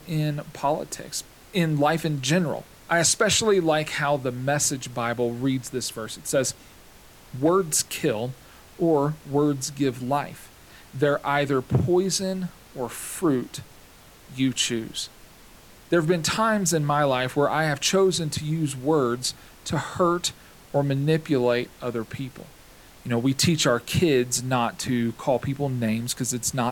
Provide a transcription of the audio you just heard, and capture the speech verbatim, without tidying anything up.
in politics, in life in general. I especially like how the Message Bible reads this verse. It says, words kill or words give life. They're either poison or fruit. You choose. There have been times in my life where I have chosen to use words to hurt or manipulate other people. You know, we teach our kids not to call people names because it's not